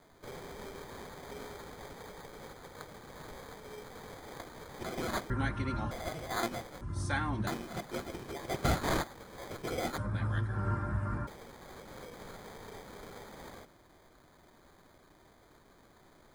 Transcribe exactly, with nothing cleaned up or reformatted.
You're not getting a sound from that record.